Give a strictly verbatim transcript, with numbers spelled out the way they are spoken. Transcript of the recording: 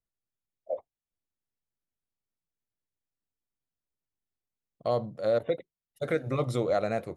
اه ب- آه، فكره فكره بلوجز واعلانات